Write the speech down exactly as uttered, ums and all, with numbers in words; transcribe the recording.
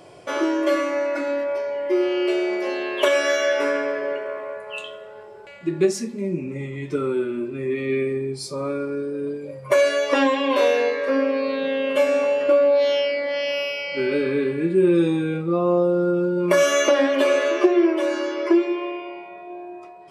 The basic need is I